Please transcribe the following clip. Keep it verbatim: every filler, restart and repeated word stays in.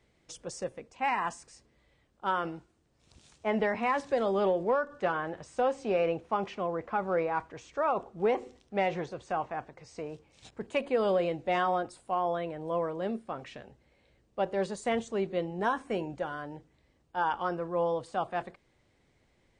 specific tasks. Um, and there has been a little work done associating functional recovery after stroke with measures of self-efficacy, particularly in balance, falling, and lower limb function. But there's essentially been nothing done uh, on the role of self-efficacy.